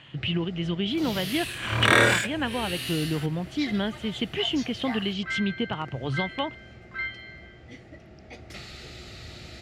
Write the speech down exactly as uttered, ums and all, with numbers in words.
Depuis des origines, on va dire, ça n'a rien à voir avec le, le romantisme, hein. C'est plus une question de légitimité par rapport aux enfants.